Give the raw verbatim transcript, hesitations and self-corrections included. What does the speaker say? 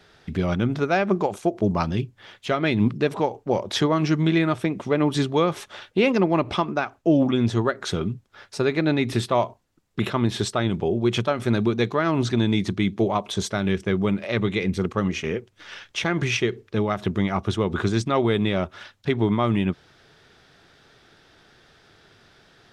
behind them. They haven't got football money. Do you know what I mean? They've got, what, two hundred million, I think Reynolds is worth. He ain't going to want to pump that all into Wrexham. So they're going to need to start becoming sustainable, which I don't think they will. Their ground's going to need to be brought up to standard if they won't ever get into the Premiership. Championship, they will have to bring it up as well, because there's nowhere near. People are moaning